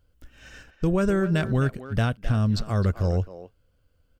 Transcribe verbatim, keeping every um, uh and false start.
The weather network dot com's article,